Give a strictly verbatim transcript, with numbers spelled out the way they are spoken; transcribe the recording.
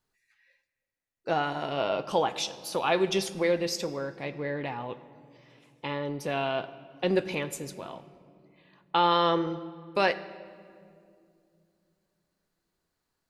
uh, collection. So I would just wear this to work. I'd wear it out, and uh, and the pants as well. Um, but